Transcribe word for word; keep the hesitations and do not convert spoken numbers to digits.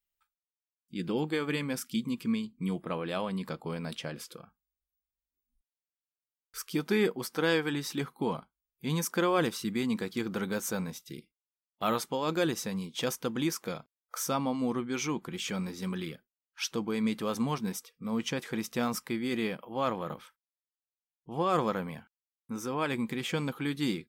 И долгое время скитниками не управляло никакое начальство. Скиты устраивались легко и не скрывали в себе никаких драгоценностей, а располагались они часто близко к самому рубежу крещенной земли, чтобы иметь возможность научать христианской вере варваров. Варварами называли некрещенных людей,